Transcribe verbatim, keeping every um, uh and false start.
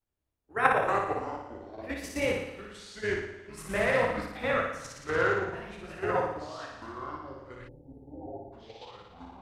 Rabble, who sinned? Who sinned? This man or his parents? Man.